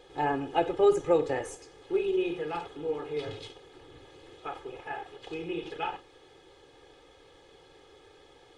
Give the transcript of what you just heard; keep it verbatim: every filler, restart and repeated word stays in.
Um, I propose a protest. We need a lot more here what we have. We need a lot